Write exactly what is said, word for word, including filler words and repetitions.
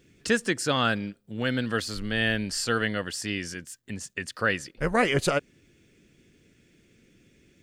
Statistics on women versus men serving overseas, it's it's crazy. Right. It's uh,